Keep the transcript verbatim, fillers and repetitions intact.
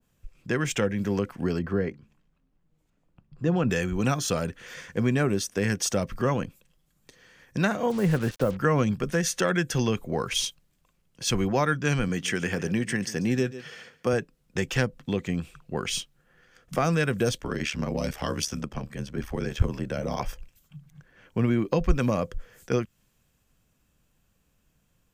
They were starting to look really great. Then one day we went outside and we noticed they had stopped growing. And not only had they stopped growing, but they started to look worse. So we watered them and made sure they had the nutrients they needed, but they kept looking worse. Finally, out of desperation, my wife harvested the pumpkins before they totally died off. When we opened them up, they looked